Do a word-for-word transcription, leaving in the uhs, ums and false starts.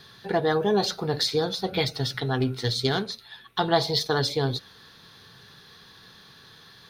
preveure les connexions d'aquestes canalitzacions amb les instal·lacions